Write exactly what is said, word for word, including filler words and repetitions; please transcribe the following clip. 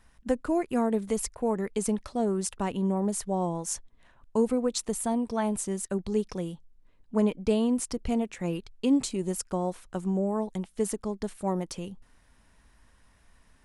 The courtyard of this quarter is enclosed by enormous walls, over which the sun glances obliquely, when it deigns to penetrate into this gulf of moral and physical deformity.